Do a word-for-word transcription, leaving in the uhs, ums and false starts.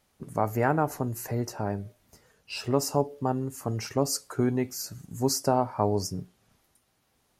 war Werner von Veltheim, Schlosshauptmann von Schloss Königs Wusterhausen.